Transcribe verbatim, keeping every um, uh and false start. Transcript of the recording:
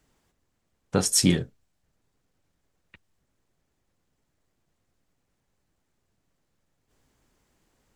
Das Ziel.